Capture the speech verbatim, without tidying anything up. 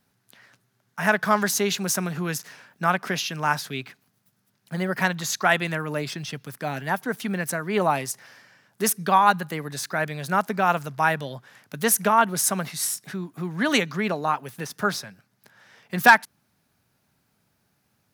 I had a conversation with someone who was not a Christian last week, and they were kind of describing their relationship with God. And after a few minutes, I realized this God that they were describing was not the God of the Bible, but this God was someone who, who, who really agreed a lot with this person. In fact,